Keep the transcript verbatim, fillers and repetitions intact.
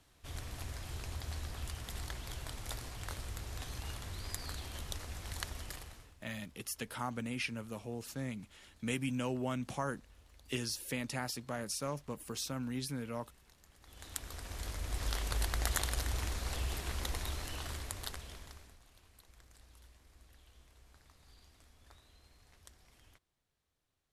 And it's the combination of the whole thing. Maybe no one part is fantastic by itself, but for some reason it all...